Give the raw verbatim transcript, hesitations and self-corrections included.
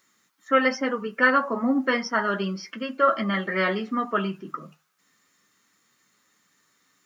Suele ser ubicado como un pensador inscrito en el realismo político.